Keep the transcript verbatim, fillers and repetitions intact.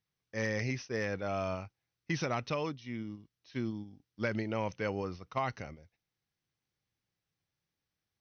and he said, uh, he said, I told you to let me know if there was a car coming.